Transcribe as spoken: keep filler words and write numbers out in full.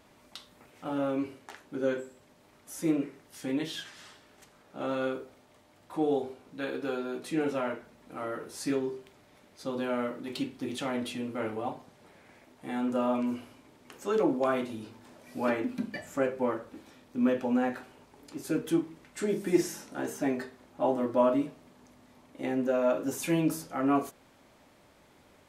um, with a thin finish. Uh, cool. The, the the tuners are are sealed, so they are they keep the guitar in tune very well. And um, it's a little whitey, white fretboard. The maple neck. It's a two three piece, I think, alder body, and uh, the strings are not